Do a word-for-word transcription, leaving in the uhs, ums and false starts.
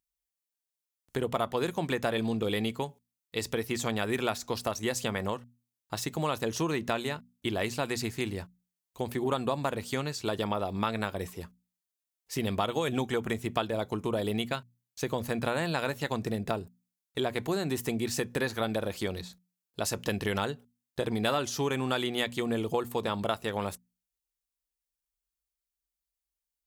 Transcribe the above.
Pero para poder completar el mundo helénico, es preciso añadir las costas de Asia Menor, así como las del sur de Italia y la isla de Sicilia, configurando ambas regiones la llamada Magna Grecia. Sin embargo, el núcleo principal de la cultura helénica se concentrará en la Grecia continental, en la que pueden distinguirse tres grandes regiones: la septentrional, terminada al sur en una línea que une el Golfo de Ambracia con las